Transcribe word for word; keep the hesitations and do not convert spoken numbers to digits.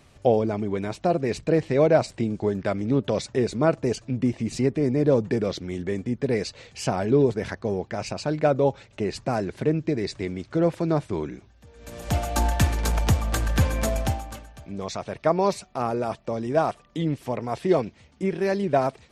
Hola, muy buenas tardes, trece horas cincuenta minutos, es martes diecisiete de enero de dos mil veintitrés. Saludos de Jacobo Casa Salgado, que está al frente de este micrófono azul. Nos acercamos a la actualidad, información y realidad